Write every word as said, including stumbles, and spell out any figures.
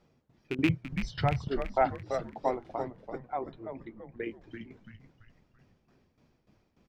The league struggled back to qualify but ultimately made three.